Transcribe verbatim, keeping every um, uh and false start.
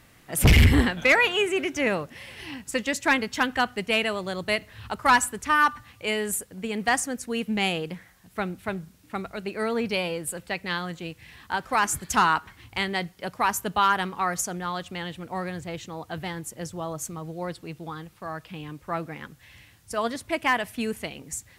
Very easy to do. So just trying to chunk up the data a little bit. Across the top is the investments we've made from, from, from the early days of technology across the top. And uh, across the bottom are some knowledge management organizational events as well as some awards we've won for our K M program. So I'll just pick out a few things.